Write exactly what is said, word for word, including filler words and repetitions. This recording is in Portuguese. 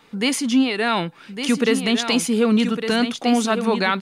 desse dinheirão desse que o presidente dinheirão, tem se reunido tanto com os advogados